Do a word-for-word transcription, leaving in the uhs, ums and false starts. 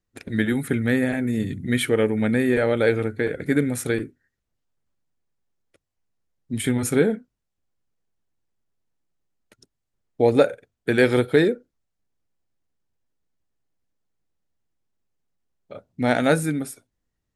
مليون في المية يعني، مش ولا رومانية ولا إغريقية، أكيد المصرية. مش المصرية. والله. الإغريقية. ما أنزل مس...